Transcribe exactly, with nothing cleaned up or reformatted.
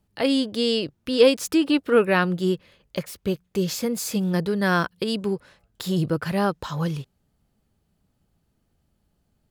ꯑꯩꯒꯤ ꯄꯤ. ꯑꯩꯆ. ꯗꯤ. ꯒꯤ ꯄ꯭ꯔꯣꯒ꯭ꯔꯥꯝꯒꯤ ꯑꯦꯛꯁꯄꯦꯛꯇꯦꯁꯟꯁꯤꯡ ꯑꯗꯨꯅ ꯑꯩꯕꯨ ꯀꯤꯕ ꯈꯔ ꯐꯥꯎꯍꯜꯂꯤ ꯫